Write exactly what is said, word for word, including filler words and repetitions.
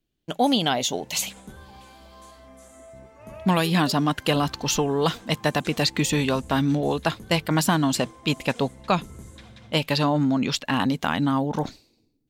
ominaisuutesi? Mulla on ihan samat kelat kuin sulla, että tätä pitäisi kysyä joltain muulta. Ehkä mä sanon se pitkä tukka. Ehkä se on mun just ääni tai nauru.